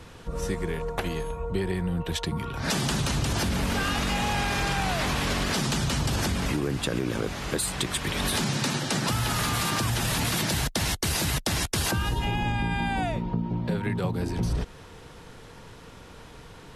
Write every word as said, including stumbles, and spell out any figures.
Cigarette, beer, ಬೇರೆ ಏನು interesting ಇಲ್ಲ. You and Charlie will have a best experience. Every dog has its day.